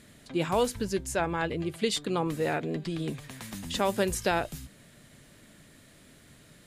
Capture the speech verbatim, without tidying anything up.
die Hausbesitzer mal in die Pflicht genommen werden, die Schaufenster